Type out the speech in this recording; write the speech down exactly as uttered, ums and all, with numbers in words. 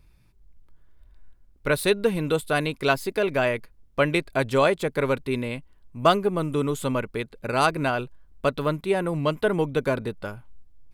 ਪ੍ਰਸਿੱਧ ਹਿੰਦੁਸਤਾਨੀ ਕਲਾਸੀਕਲ ਗਾਇਕ ਪੰਡਿਤ ਅਜੌਯ ਚੱਕਰਵਰਤੀ ਨੇ ਬੰਗਬੰਧੂ ਨੂੰ ਸਮਰਪਿਤ ਰਾਗ ਨਾਲ ਪਤਵੰਤਿਆਂ ਨੂੰ ਮੰਤਰ ਮੁਗਧ ਕਰ ਦਿੱਤਾ।